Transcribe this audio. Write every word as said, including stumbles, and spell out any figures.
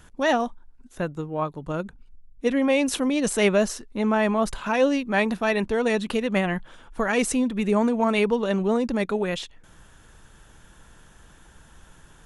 Well, said the Wogglebug, it remains for me to save us in my most highly magnified and thoroughly educated manner, for I seem to be the only one able and willing to make a wish.